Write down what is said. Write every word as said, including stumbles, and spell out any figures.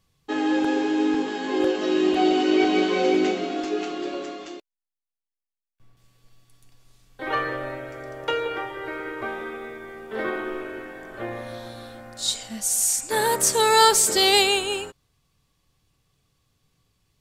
Chestnuts roasting